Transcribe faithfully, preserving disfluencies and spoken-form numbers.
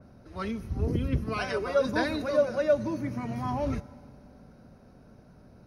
Well, you, you from out here, where your goofy from? Where your goofy from? My homie.